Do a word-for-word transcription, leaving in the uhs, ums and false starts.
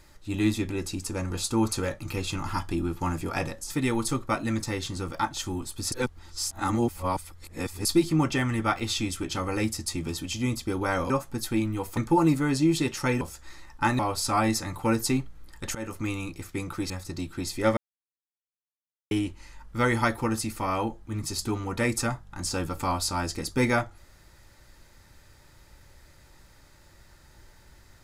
You lose the ability to then restore to it in case you're not happy with one of your edits. This video we'll talk about limitations of actual specific speaking more generally about issues which are related to this, which you need to be aware of. Off between your importantly, there is usually a trade-off and file size and quality. A trade-off meaning if we increase, you have to decrease the other. A very high quality file, we need to store more data, and so the file size gets bigger.